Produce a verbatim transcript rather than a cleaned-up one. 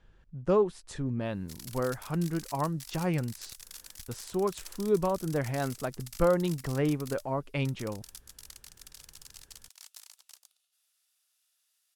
Those two men were hundred-armed giants. The swords flew about in their hands like the burning glaive of the Archangel.